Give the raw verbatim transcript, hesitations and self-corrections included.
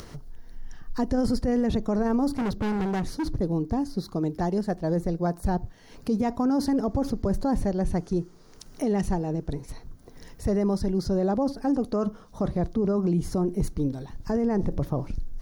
A todos ustedes les recordamos que nos pueden mandar sus preguntas, sus comentarios a través del WhatsApp que ya conocen o, por supuesto, hacerlas aquí en la sala de prensa. Cedemos el uso de la voz al doctor Jorge Arturo Glisson Espíndola. Adelante, por favor.